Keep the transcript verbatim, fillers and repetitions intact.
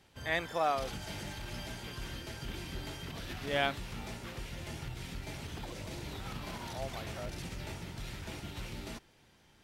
And Cloud. Yeah. Oh my god.